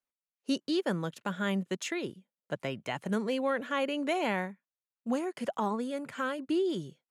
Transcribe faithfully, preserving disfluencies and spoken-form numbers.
He even looked behind the tree, but they definitely weren't hiding there. Where could Ollie and Kai be?